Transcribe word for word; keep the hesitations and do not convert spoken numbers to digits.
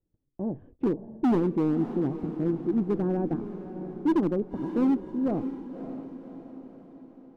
哦，就一年结完出来打官司，一直打打打，你懂得打官司哦。